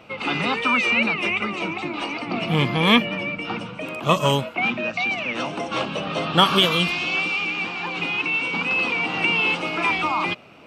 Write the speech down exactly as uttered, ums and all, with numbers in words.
I may have to rescind that victory too, too. Mm-hmm. Uh-oh. Maybe that's just hail. Not really.